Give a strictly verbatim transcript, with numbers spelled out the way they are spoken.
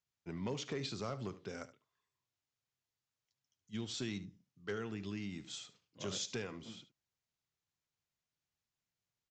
In most cases I've looked at, you'll see barely leaves, just right. stems.